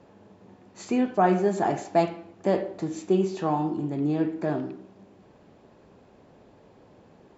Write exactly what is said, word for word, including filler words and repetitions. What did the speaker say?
steel prices are expected to stay strong in the near term